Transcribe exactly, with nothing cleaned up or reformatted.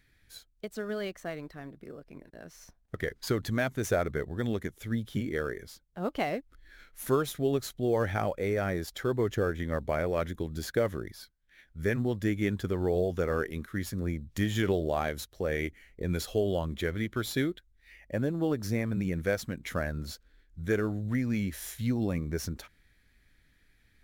It's a really exciting time to be looking at this. Okay, so to map this out a bit, we're going to look at three key areas. Okay. First, we'll explore how A I is turbocharging our biological discoveries. Then we'll dig into the role that our increasingly digital lives play in this whole longevity pursuit. And then we'll examine the investment trends that are really fueling this entire